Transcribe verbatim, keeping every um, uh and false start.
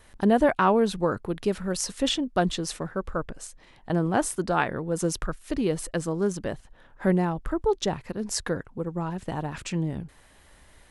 Another hour's work would give her sufficient bunches for her purpose, and unless the dyer was as perfidious as Elizabeth, her now purple jacket and skirt would arrive that afternoon.